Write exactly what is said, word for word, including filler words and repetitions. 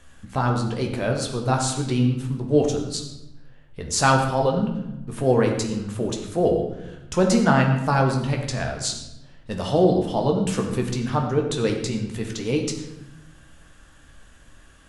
A thousand acres were thus redeemed from the waters. In South Holland, before eighteen forty-four, twenty-nine thousand hectares. In the whole of Holland from fifteen hundred to eighteen fifty-eight,